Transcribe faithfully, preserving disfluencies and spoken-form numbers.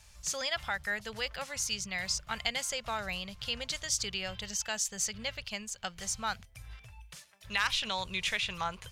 Selena Parker, the W I C overseas nurse on N S A Bahrain, came into the studio to discuss the significance of this month. National Nutrition Month